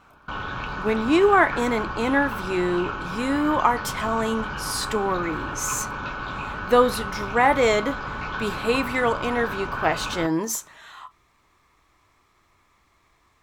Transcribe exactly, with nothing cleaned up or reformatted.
When you are in an interview, you are telling stories. Those dreaded behavioral interview questions